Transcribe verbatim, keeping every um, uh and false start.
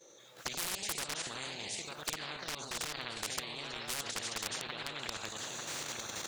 میگه این چیزا مهم نیست. وقتی همه توازنشون هم باشه، یه میلیارد توازنشه به همین راحتی